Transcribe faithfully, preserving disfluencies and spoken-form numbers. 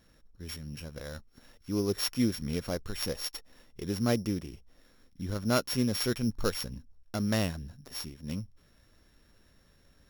resumed Javert. "You will excuse me if I persist. It is my duty. You have not seen a certain person, a man, this evening?"